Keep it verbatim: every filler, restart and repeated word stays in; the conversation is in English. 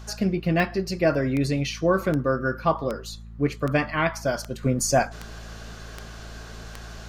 can be connected together using Schwerfenberger couplers, which prevent access between sets.